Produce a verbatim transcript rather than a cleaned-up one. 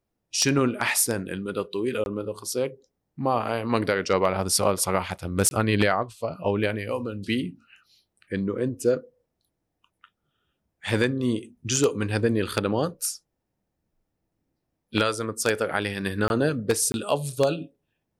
شنو الأحسن المدى الطويل أو المدى القصير؟ ما ما أقدر أجاوب على هذا السؤال صراحة، بس أنا اللي أعرفه أو اللي أنا أؤمن به إنه أنت هذني جزء من هذني الخدمات لازم تسيطر عليها هنا، بس الأفضل